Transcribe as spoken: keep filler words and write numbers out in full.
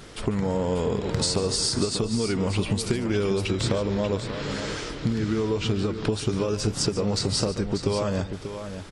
Punimo da se odmorimo što smo stigli, evo došli u salu malo, nije bilo loše za posle dvadeset sedam osam sati putovanja.